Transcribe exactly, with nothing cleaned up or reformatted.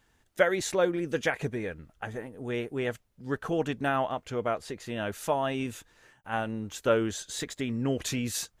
Very slowly, the Jacobean. I think we we have recorded now up to about sixteen oh five, and those sixteen noughties